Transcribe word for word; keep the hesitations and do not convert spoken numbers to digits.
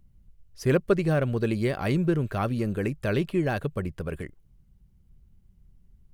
சிலப்பதிகாரம் முதலிய ஐம்பெருங் காவியங்களைத் தலைகீழாகப் படித்தவர்கள்.